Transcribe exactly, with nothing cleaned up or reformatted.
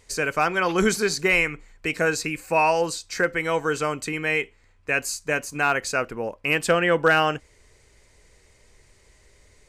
said, if I'm going to lose this game because he falls tripping over his own teammate, that's that's not acceptable. Antonio Brown